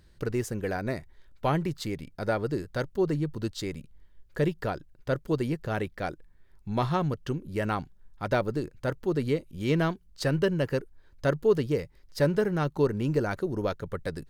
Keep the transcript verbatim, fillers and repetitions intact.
பிரதேசங்களான பாண்டிச்சேரி அதாவது தற்போதைய புதுச்சேரி, கரிக்கால் தற்போதைய காரைக்கால், மகா மற்றும் யனாம் அதாவது தற்போதைய ஏனாம் சந்தன்நகர் தற்போதைய சந்தர்நாகோர் நீங்கலாக உருவாக்கப்பட்டது.